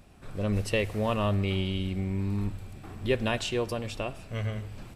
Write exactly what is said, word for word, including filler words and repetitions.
Then I'm going to take one on the... You have Night Shields on your stuff? Mm-hmm.